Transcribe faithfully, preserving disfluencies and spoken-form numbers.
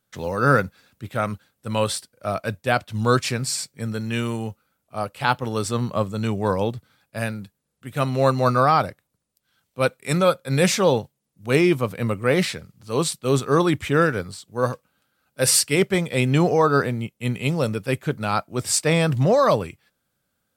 order and become the most uh, adept merchants in the new uh, capitalism of the new world and become more and more neurotic. But in the initial wave of immigration, those those early Puritans were escaping a new order in in England that they could not withstand morally.